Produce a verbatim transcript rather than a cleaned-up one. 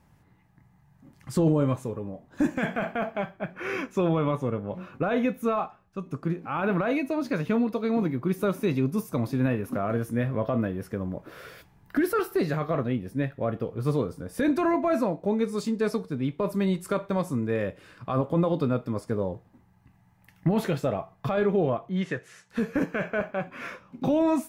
そう思います、俺も。そう思います、俺も。来月は、ちょっとクリ、あーでも来月はもしかしたらヒョンモルとかモドキをクリスタルステージ移すかもしれないですから、あれですね。わかんないですけども。クリスタルステージ測るのいいですね。割と良さそうですね。セントラルパイソン今月の身体測定で一発目に使ってますんで、あの、こんなことになってますけど、もしかしたら変える方がいい説。コーンス